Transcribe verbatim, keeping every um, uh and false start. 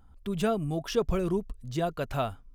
तुझ्या मोक्षफळरूप ज्या कथा